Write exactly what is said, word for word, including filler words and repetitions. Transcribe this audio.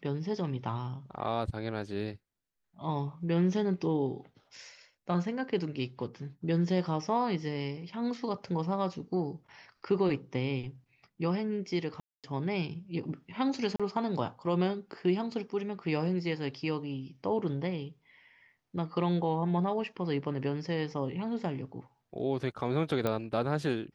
면세점이다. 아, 당연하지. 어, 면세는 또, 난 생각해둔 게 있거든. 면세 가서 이제 향수 같은 거 사가지고, 그거 있대. 여행지를 가기 전에 여- 향수를 새로 사는 거야. 그러면 그 향수를 뿌리면 그 여행지에서의 기억이 떠오른대. 나 그런 거 한번 하고 싶어서 이번에 면세에서 향수 사려고. 오, 되게 감성적이다. 난, 난 사실